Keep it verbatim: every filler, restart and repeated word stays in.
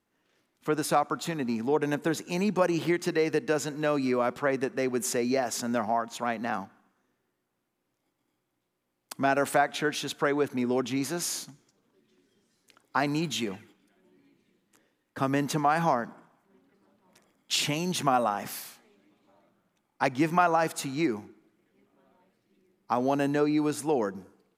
for this opportunity, Lord. And if there's anybody here today that doesn't know you, I pray that they would say yes in their hearts right now. Matter of fact, church, just pray with me. Lord Jesus, I need you. Come into my heart. Change my life. I give my life to you. I want to know you as Lord.